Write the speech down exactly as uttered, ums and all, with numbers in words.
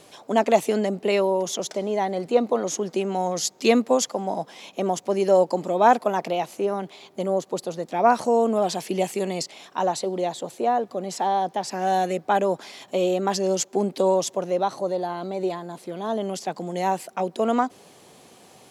Una creación de empleo sostenida en el tiempo, en los últimos tiempos, como hemos podido comprobar con la creación de nuevos puestos de trabajo, nuevas afiliaciones a la Seguridad Social, con esa tasa de paro eh, más de dos puntos por debajo de la media nacional en nuestra comunidad autónoma.